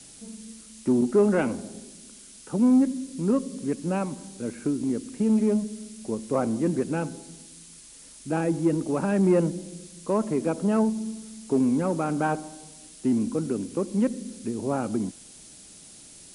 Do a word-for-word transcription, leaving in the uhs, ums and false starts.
chủ trương rằng thống nhất nước Việt Nam là sự nghiệp thiêng liêng của toàn dân Việt Nam. Đại diện của hai miền có thể gặp nhau, cùng nhau bàn bạc, tìm con đường tốt nhất để hòa bình